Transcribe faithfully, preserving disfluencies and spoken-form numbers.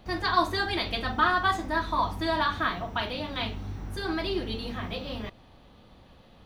ฉันจะเอาเสื้อไปไหนแกจะบ้าป่ะฉันจะหอบเสื้อแล้วหายออกไปได้ยังไงซึ่งมันไม่ได้อยู่ดีๆหายได้เองนะ